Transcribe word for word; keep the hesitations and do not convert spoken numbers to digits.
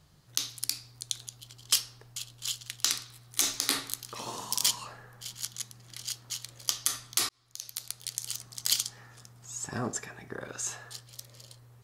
Sounds kind of gross.